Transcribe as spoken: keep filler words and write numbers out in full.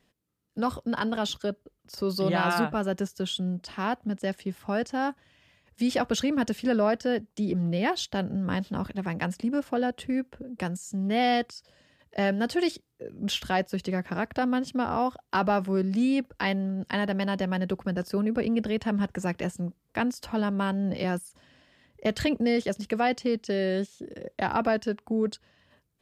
noch ein anderer Schritt zu so einer ja. super sadistischen Tat mit sehr viel Folter. Wie ich auch beschrieben hatte, viele Leute, die ihm näher standen, meinten auch, er war ein ganz liebevoller Typ, ganz nett. Ähm, natürlich ein streitsüchtiger Charakter manchmal auch, aber wohl lieb. Ein, einer der Männer, der meine Dokumentation über ihn gedreht haben, hat gesagt, er ist ein ganz toller Mann, er ist, er trinkt nicht, er ist nicht gewalttätig, er arbeitet gut.